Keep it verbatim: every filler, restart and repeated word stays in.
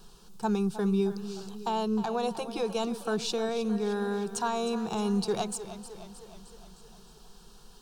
coming from you. And I want to thank you again for sharing your time and your expertise